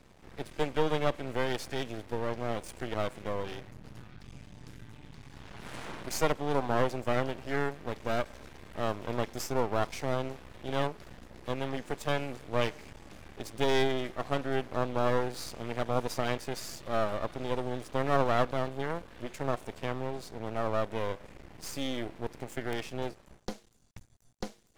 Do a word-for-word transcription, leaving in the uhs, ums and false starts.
It's been building up in various stages, but right now it's pretty high fidelity. We set up a little Mars environment here, like that, um, and like this little rock shrine, you know? And then we pretend like it's day one hundred on Mars, and we have all the scientists uh, up in the other rooms. They're not allowed down here. We turn off the cameras, and we're not allowed to see what the configuration is.